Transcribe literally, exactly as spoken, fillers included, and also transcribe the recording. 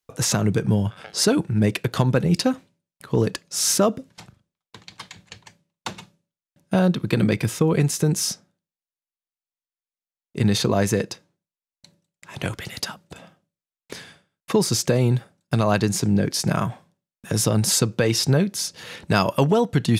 the sound a bit more. So make a combinator, call it sub, and we're going to make a Thor instance, initialize it, and open it up. Full sustain, and I'll add in some notes now. There's on sub bass notes. Now, a well-produced